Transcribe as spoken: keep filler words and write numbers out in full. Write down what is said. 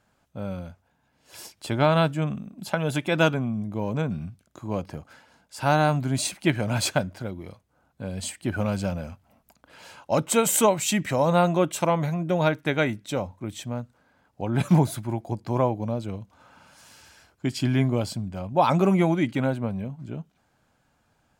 에, 제가 하나 좀 살면서 깨달은 거는 그거 같아요. 사람들은 쉽게 변하지 않더라고요. 에, 쉽게 변하지 않아요. 어쩔 수 없이 변한 것처럼 행동할 때가 있죠. 그렇지만 원래 모습으로 곧 돌아오곤 하죠. 그게 진리인 것 같습니다. 뭐 안 그런 경우도 있긴 하지만요. 그죠?